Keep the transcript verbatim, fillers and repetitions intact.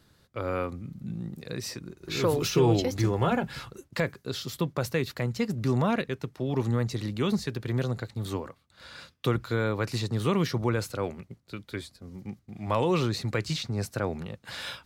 э, шоу, шоу Билла Мара. Как, чтобы поставить в контекст, Билл Мар — это по уровню антирелигиозности, это примерно как Невзоров. Только, в отличие от Невзорова, еще более остроумный. То, то есть моложе, симпатичнее, остроумнее.